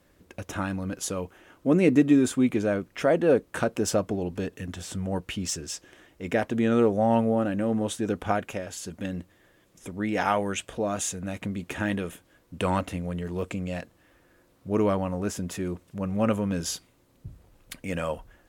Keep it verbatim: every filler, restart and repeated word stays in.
a time limit. So one thing I did do this week is I tried to cut this up a little bit into some more pieces. It got to be another long one. I know most of the other podcasts have been three hours plus, and that can be kind of daunting when you're looking at what do I want to listen to when one of them is, you know,